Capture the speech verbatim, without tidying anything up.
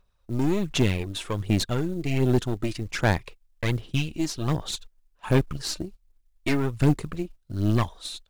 Move James from his own dear little beaten track, and he is lost, hopelessly, irrevocably lost.